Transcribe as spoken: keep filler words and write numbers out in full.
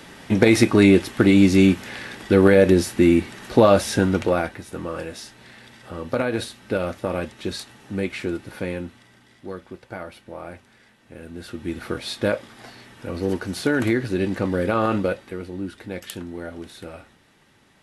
And basically it's pretty easy. The red is the plus and the black is the minus. Uh, but I just uh, thought I'd just make sure that the fan worked with the power supply, and this would be the first step. And I was a little concerned here because it didn't come right on, but there was a loose connection where I was uh,